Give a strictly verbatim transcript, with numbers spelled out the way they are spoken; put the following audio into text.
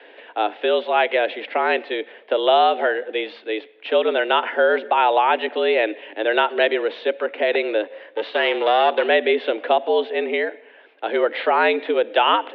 Uh, feels like uh, she's trying to to love her these these children. They're not hers biologically, and, and they're not maybe reciprocating the, the same love. There may be some couples in here uh, who are trying to adopt